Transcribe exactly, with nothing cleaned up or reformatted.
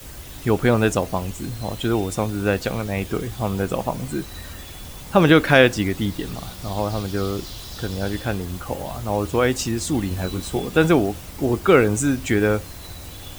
有朋友在找房子哦，就是我上次在讲的那一对，他们在找房子，他们就开了几个地点嘛，然后他们就可能要去看林口啊，然后我说，哎、欸，其实树林还不错，但是我我个人是觉得